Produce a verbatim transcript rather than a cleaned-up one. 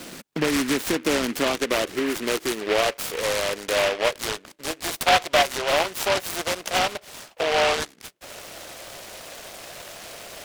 Well, you just sit there and talk about who's making what and uh, what you're... You just talk about your own sources of income, or